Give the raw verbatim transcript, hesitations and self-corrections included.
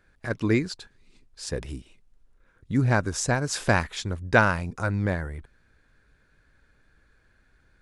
"At least," said he, "you have the satisfaction of dying unmarried."